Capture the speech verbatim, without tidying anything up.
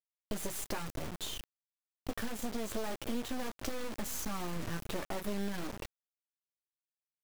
is a stoppage, because it is like interrupting a song after every note.